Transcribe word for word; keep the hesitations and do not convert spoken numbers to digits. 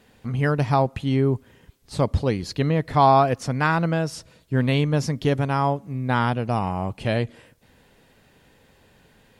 I'm here to help you. So please, give me a call. It's anonymous. Your name isn't given out. Not at all, okay?